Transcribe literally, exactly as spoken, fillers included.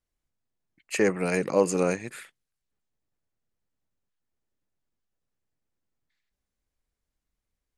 Cebrail, Azrail.